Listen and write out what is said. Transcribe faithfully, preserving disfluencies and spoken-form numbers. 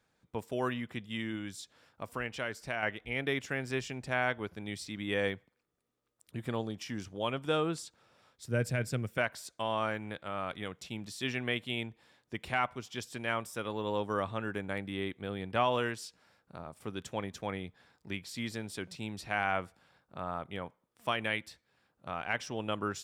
Before you could use a franchise tag and a transition tag with the new C B A. You can only choose one of those. So that's had some effects on uh, you know, team decision making. The cap was just announced at a little over one hundred ninety-eight million dollars uh, for the twenty twenty league season. So teams have uh, you know finite uh, actual numbers